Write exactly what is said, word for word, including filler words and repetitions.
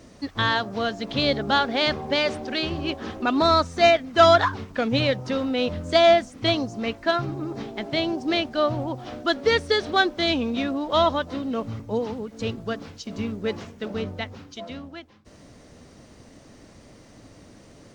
I was a kid about half past three. My mom said, daughter, come here to me. Says things may come and things may go, but this is one thing you ought to know. Oh, take what you do, it's the way that you do it.